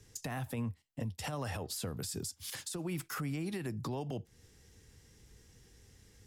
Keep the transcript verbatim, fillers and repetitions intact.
staffing, and telehealth services. So we've created a global